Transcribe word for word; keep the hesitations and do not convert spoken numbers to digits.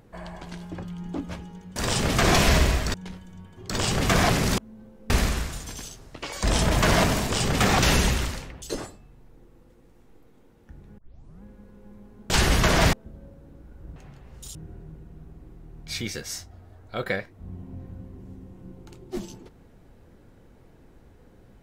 Jesus. Okay.